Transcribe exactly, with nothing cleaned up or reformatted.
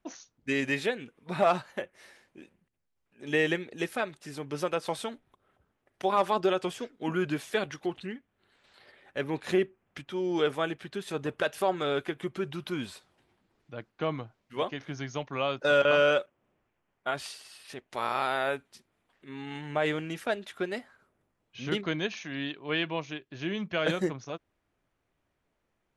Des, des jeunes, bah, les, les, les femmes qui ont besoin d'attention, pour avoir de l'attention, au lieu de faire du contenu, elles vont créer plutôt, elles vont aller plutôt sur des plateformes euh, quelque peu douteuses. D'accord, comme Tu vois? quelques exemples là, tu sais pas? Euh, ah, je sais pas. tu- My OnlyFans, tu connais? Je Mime? connais, je suis. Oui, bon, j'ai j'ai eu une période comme ça.